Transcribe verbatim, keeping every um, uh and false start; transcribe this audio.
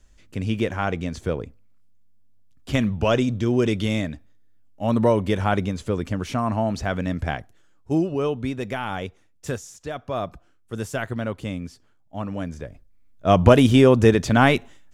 Can he get hot against Philly? Can Buddy do it again on the road, get hot against Philly? Can Rashawn Holmes have an impact? Who will be the guy to step up for the Sacramento Kings on Wednesday? Uh, Buddy Hield did it tonight.